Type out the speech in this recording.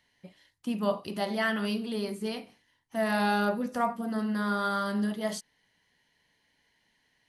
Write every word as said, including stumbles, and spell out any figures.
tipo italiano e inglese, eh, purtroppo non, non riesce